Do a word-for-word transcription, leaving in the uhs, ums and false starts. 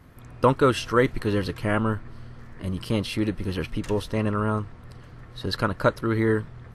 Don't go straight because there's a camera and you can't shoot it because there's people standing around. So just kind of cut through here,